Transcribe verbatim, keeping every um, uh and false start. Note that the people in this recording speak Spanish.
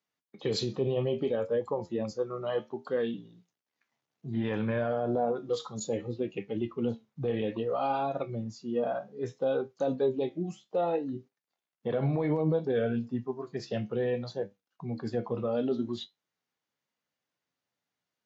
Yo sí tenía mi pirata de confianza en una época y, y él me daba la- los consejos de qué películas debía llevar, me decía, esta tal vez le gusta y era muy buen vendedor el tipo porque siempre, no sé, como que se acordaba de los gustos.